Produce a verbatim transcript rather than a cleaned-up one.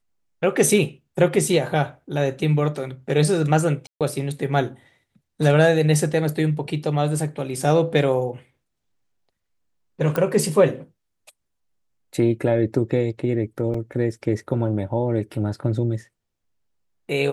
Creo que sí, creo que sí, ajá, la de Tim Burton, pero eso es más antiguo, si no estoy mal. La verdad, en ese tema estoy un poquito más desactualizado, pero, pero creo que sí fue él. Sí, claro, ¿y tú qué, qué director crees que es como el mejor, el que más consumes?